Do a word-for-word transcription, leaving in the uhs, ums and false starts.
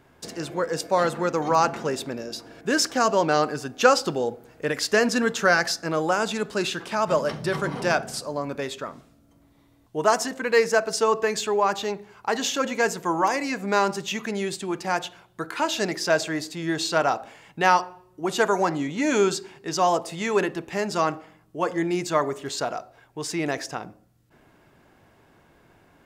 is where, as far as where the rod placement is. This cowbell mount is adjustable. It extends and retracts and allows you to place your cowbell at different depths along the bass drum. Well, that's it for today's episode. Thanks for watching. I just showed you guys a variety of mounts that you can use to attach percussion accessories to your setup. Now, whichever one you use is all up to you, and it depends on what your needs are with your setup. We'll see you next time.